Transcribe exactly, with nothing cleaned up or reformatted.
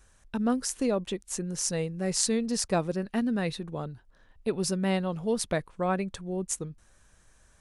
Amongst the objects in the scene, they soon discovered an animated one. It was a man on horseback riding towards them.